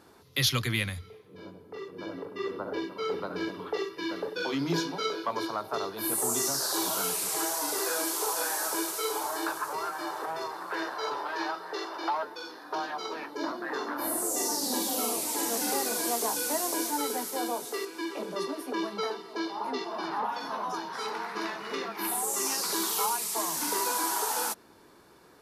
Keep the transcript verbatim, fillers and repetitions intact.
es lo que viene. Hoy mismo vamos a lanzar a audiencia pública el plan de choque. Que haya cero emisiones de C O dos en dos mil cincuenta en